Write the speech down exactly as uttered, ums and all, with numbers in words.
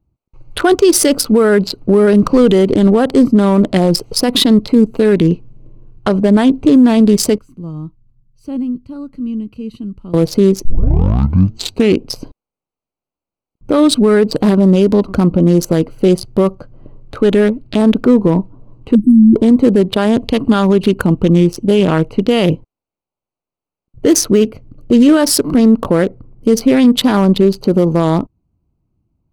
twenty-six words were included in what is known as Section two thirty of the nineteen ninety-six law setting telecommunication policies in the United States. Those words have enabled companies like Facebook, Twitter, and Google to grow into the giant technology companies they are today. This week, the U S Supreme Court is hearing challenges to the law